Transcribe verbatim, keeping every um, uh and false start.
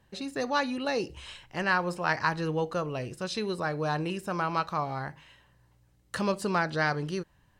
She said, why you late? And I was like, I just woke up late. So she was like, well, I need some out of my car. Come up to my job and give it.